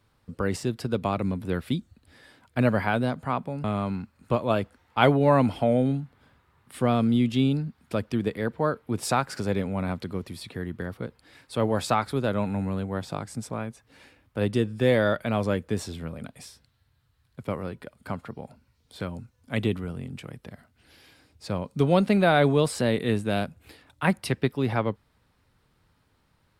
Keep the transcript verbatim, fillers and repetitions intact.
abrasive to the bottom of their feet. I never had that problem. Um, but like I wore them home from Eugene, like through the airport with socks because I didn't want to have to go through security barefoot. So I wore socks with it. I don't normally wear socks and slides, but I did there, and I was like, this is really nice. I felt really comfortable. So I did really enjoy it there. So the one thing that I will say is that I typically have a